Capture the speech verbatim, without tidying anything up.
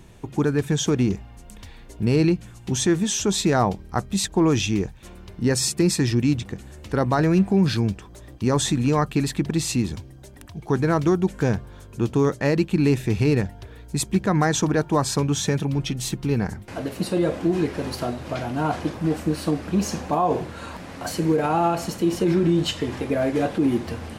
procura a Defensoria. Nele, o serviço social, a psicologia e a assistência jurídica trabalham em conjunto e auxiliam aqueles que precisam. O coordenador do C A M, doutor Eric Lê Ferreira, explica mais sobre a atuação do Centro Multidisciplinar. A Defensoria Pública do Estado do Paraná tem como função principal assegurar assistência jurídica integral e gratuita.